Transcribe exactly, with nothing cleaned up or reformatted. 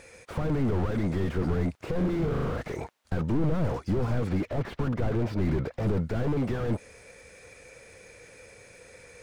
Finding the right engagement ring can be nerve-wracking. At Blue Nile, you'll have the expert guidance needed and a diamond guarantee.